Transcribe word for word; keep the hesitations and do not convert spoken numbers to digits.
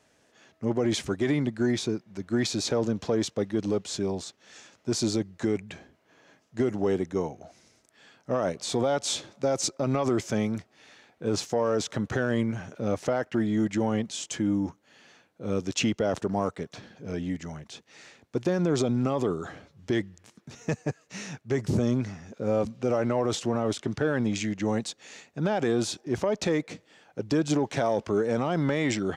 Nobody's forgetting to grease it. The grease is held in place by good lip seals. This is a good, good way to go. All right, so that's, that's another thing as far as comparing uh, factory U-joints to uh, the cheap aftermarket uh, U-joints. But then there's another big, big thing uh, that I noticed when I was comparing these U-joints, and that is if I take a digital caliper and I measure